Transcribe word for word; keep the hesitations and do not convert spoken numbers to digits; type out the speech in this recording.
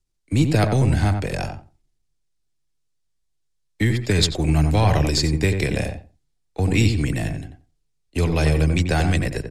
Mitä on häpeä? Yhteiskunnan vaarallisin tekele on ihminen, jolla ei ole mitään menetettävää.